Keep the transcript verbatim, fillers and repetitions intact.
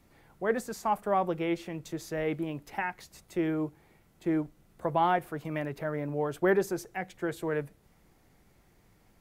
Where does the softer obligation to, say, being taxed to, to provide for humanitarian wars, where does this extra sort of